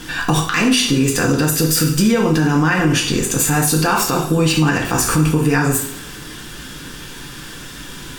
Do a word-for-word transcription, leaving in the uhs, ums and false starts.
auch einstehst, also dass du zu dir und deiner Meinung stehst. Das heißt, du darfst auch ruhig mal etwas Kontroverses